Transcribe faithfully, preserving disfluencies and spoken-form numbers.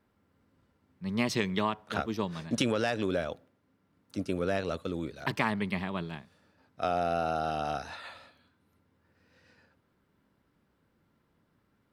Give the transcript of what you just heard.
ในแง่เชิงยอดท่านผู้ชมนะจริงๆวันแรกรู้แล้วจริงๆวันแรกเราก็รู้อยู่แล้วอาการเป็นไงฮะวันแรก